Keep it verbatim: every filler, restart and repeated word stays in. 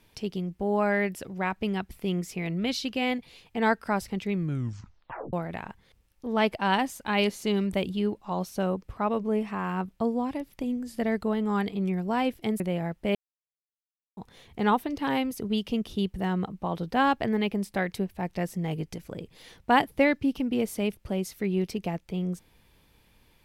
taking boards, wrapping up things here in Michigan, and our cross-country move to Florida. Like us, I assume that you also probably have a lot of things that are going on in your life, and they are big. And oftentimes we can keep them bottled up, and then it can start to affect us negatively. But therapy can be a safe place for you to get things